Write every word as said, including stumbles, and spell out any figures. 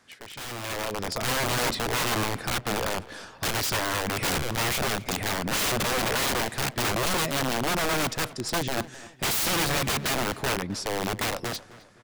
For sharing all of this. I am going to order my copy of, obviously I already have a version of the Howard Nation, but I'm going to order a copy of Luna and the Really, Really Tough Decision as soon as I get done recording, so we've got at least